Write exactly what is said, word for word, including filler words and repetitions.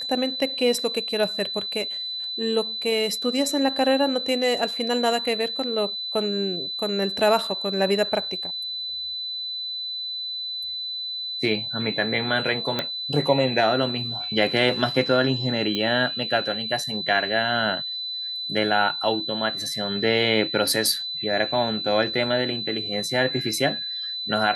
exactamente qué es lo que quiero hacer, porque lo que estudias en la carrera no tiene al final nada que ver con lo, con, con el trabajo, con la vida práctica. Sí, a mí también me han recome- recomendado lo mismo, ya que más que todo la ingeniería mecatrónica se encarga de la automatización de procesos. Y ahora con todo el tema de la inteligencia artificial, nos ha